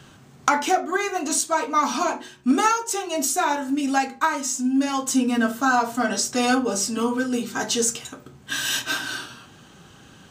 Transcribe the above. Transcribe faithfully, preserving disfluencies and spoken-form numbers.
I kept breathing despite my heart melting inside of me like ice melting in a fire furnace. There was no relief. I just kept